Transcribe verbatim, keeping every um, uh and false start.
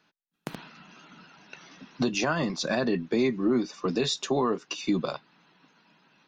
The Giants added Babe Ruth for this tour of Cuba.